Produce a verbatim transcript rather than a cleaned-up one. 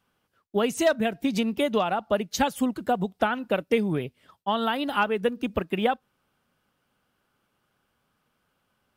वैसे अभ्यर्थी जिनके द्वारा परीक्षा शुल्क का भुगतान करते हुए ऑनलाइन आवेदन की प्रक्रिया